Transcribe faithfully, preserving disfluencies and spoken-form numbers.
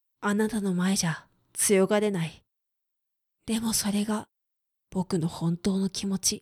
あなたの前じゃ強がれない。でもそれが僕の本当の気持ち。